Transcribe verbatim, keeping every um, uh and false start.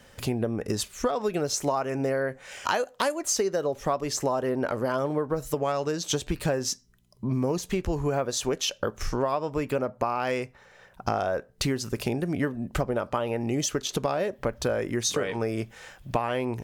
Kingdom is probably going to slot in there. I, I would say that it'll probably slot in around where Breath of the Wild is, just because most people who have a Switch are probably going to buy uh, Tears of the Kingdom. You're probably not buying a new Switch to buy it, but uh, you're certainly right. buying